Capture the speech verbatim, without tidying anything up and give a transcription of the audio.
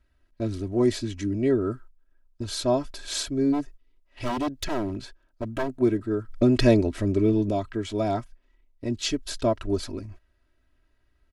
As the voices drew nearer, the soft, smooth, hated tones of Doc Whittaker untangled from the little doctor's laugh, and Chip stopped whistling.